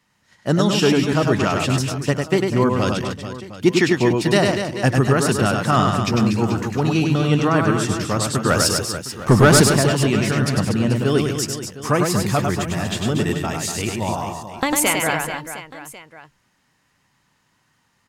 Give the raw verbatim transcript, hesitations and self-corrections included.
And they'll show you coverage options that fit your budget. Get your quote today at Progressive dot com to join the over twenty-eight million drivers who trust Progressive. Progressive Casualty Insurance Company and Affiliates. Price and coverage match limited by state law. I'm Sandra. I'm Sandra.